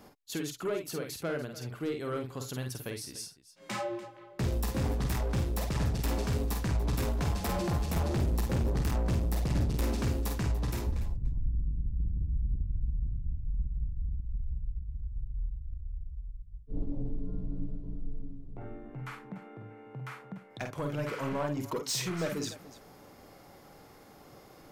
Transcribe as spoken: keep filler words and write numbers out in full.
So it's great to experiment and create your own custom interfaces. At Point Blank Online, you've got two methods